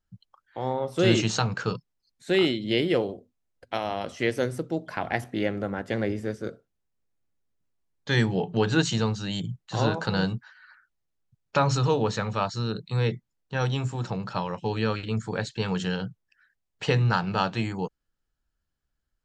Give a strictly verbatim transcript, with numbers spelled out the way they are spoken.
哦，所就是去以上课。所以也有呃学生是不考 S B M 的嘛？这样的意思是？对，我我就是其中之一，就是可哦能当时候我想法是因为要应付统考，然后要应付 S P M，我觉得偏难吧，对于我